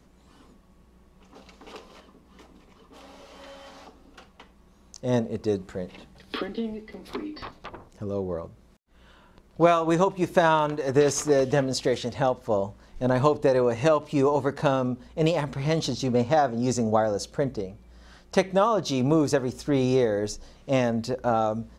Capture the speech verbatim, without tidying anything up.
And it did print. Printing complete. Hello world. Well, we hope you found this uh, demonstration helpful, and I hope that it will help you overcome any apprehensions you may have in using wireless printing. Technology moves every three years, and um,